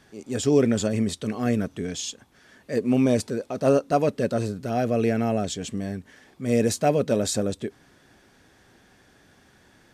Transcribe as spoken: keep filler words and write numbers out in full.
Ja suurin osa ihmisistä on aina työssä. Et mun mielestä tavoitteet asetetaan aivan liian alas, jos me, me ei edes tavoitella sellaista